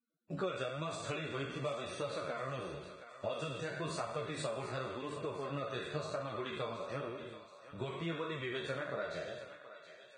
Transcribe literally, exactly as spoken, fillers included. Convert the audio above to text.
ଜନ୍ମସ୍ଥଳୀ ହୋଇଥିବା ବିଶ୍ୱାସ କାରଣରୁ ଅଯୋଧ୍ୟାକୁ ସାତଟି ସବୁଠାରୁ ଗୁରୁତ୍ୱପୂର୍ଣ୍ଣ ତୀର୍ଥସ୍ଥାନଗୁଡ଼ିକ ମଧ୍ୟରୁ ଗୋଟିଏ ବୋଲି ବିବେଚନା କରାଯାଏ।